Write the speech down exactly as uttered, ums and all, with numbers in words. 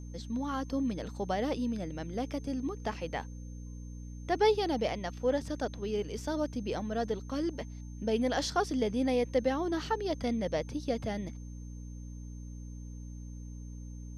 مجموعة من الخبراء من المملكة المتحدة. تبين بأن فرص تطوير الإصابة بأمراض القلب بين الأشخاص الذين يتبعون حمية نباتية